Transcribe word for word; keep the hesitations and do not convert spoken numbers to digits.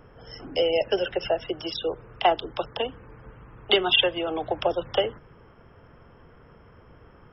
cudurka faafidiisu aad u batay dhimashadii oo nagu badatay